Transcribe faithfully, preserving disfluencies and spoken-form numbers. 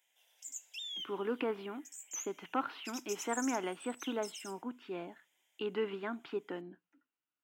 Pour l'occasion, cette portion est fermée à la circulation routière et devient piétonne.